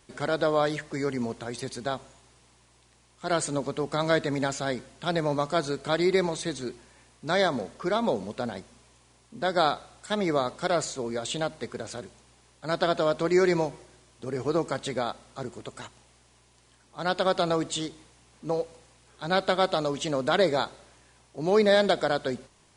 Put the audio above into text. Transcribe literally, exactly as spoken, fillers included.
体は衣服よりも大切だ。カラスのことを考えてみなさい。種もまかず刈り入れもせず、納屋も蔵も持たない。だが神はカラスを養ってくださる。あなた方は鳥よりもどれほど価値があることか。あなた方のうちのあなた方のうちの誰が思い悩んだからといって